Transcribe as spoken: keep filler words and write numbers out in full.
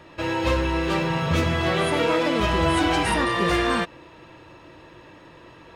三 w 点 c g sub 点 com